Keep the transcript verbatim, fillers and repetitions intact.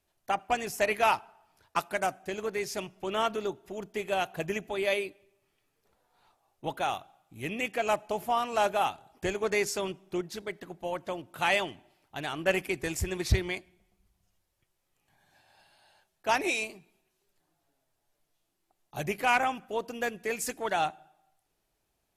తప్పనిసరిగా అక్కడ తెలుగుదేశం పునాదులు పూర్తిగా కదిలిపోయాయి. ఒక ఎన్నికల తుఫాన్ లాగా తెలుగుదేశం తుడిచిపెట్టుకుపోవటం ఖాయం అని అందరికీ తెలిసిన విషయమే. కానీ అధికారం పోతుందని తెలిసి కూడా